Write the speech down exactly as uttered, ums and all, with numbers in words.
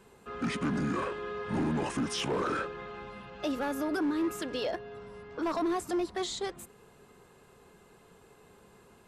Ich bin hier. Nur noch wir zwei. Ich war so gemein zu dir. Warum hast du mich beschützt?